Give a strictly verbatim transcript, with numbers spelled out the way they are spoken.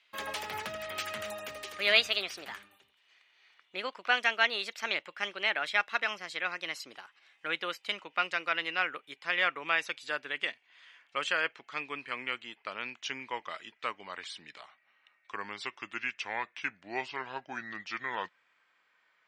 브이오에이 세계뉴스입니다. 미국 국방장관이 이십삼일 북한군의 러시아 파병 사실을 확인했습니다. 로이드 오스틴 국방장관은 이날 로, 이탈리아 로마에서 기자들에게 러시아에 북한군 병력이 있다는 증거가 있다고 말했습니다. 그러면서 그들이 정확히 무엇을 하고 있는지는